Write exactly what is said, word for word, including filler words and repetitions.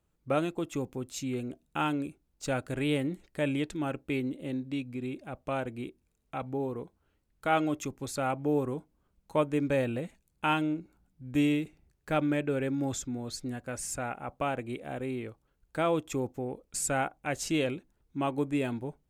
Bang'e kochopo chieng' ang' chak rieny ka liet mar piny en digri apar gi aboro ka ang' ochopo saa aboro kodhi mbele ang' dhi ka medore mos mos nyaka saa apar gi ariyo. Ka ochopo saa achiel ma godhiambo